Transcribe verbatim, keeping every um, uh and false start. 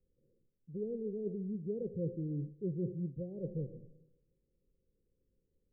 The only way that you get a cookie is if you brought a cookie.